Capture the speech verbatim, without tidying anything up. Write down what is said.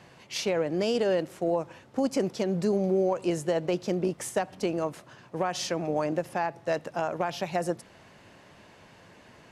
share in NATO, and for Putin can do more is that they can be accepting of Russia more, and the fact that uh, Russia has its